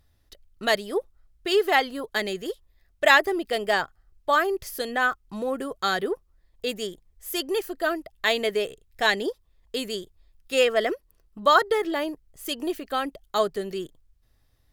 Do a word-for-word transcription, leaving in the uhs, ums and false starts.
మరియు P value అనేది ప్రాథమికంగా పాయింట్ సున్నా మూడు ఆరు, ఇది సిగ్నిఫికాంట్ అయినదే కానీ ఇది కేవలం బార్డర్ లైన్ సిగ్నిఫికాంట్ అవుతుంది.